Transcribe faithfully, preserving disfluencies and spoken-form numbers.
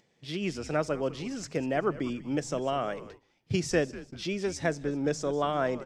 Jesus. And I was like, well, Jesus can never be misaligned. He said, Jesus has been misaligned